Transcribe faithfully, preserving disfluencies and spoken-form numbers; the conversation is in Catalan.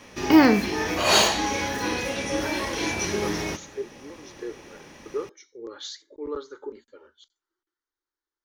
Els pegmons d'herba brots o acícules de coníferes.